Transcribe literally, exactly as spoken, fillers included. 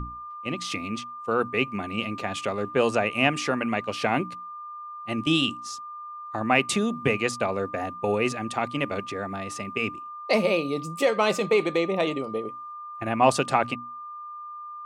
In exchange for big money and cash dollar bills, I am Sherman Michael Shunk, and these are my two biggest dollar bad boys. I'm talking about Jeremiah Saint Baby. Hey, it's Jeremiah Saint Baby, baby. How you doing, baby? And I'm also talking